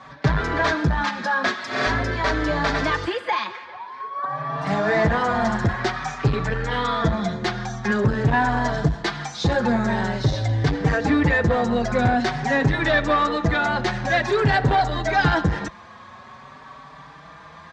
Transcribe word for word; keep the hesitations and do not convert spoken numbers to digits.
Now peace out. Tear it on, even on, blow it up, sugar rush. Now do that bubble girl, now do that bubble girl, now do that bubble girl.